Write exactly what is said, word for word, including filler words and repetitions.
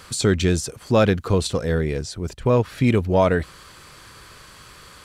Surges flooded coastal areas with twelve feet of water.